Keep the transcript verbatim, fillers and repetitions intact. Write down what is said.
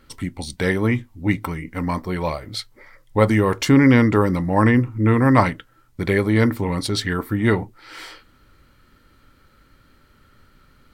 people's daily, weekly, and monthly lives. Whether you are tuning in during the morning, noon, or night, the Daily Influence is here for you.